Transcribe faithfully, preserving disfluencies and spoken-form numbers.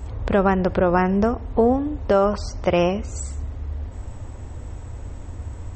Probando, probando. Un, dos, tres.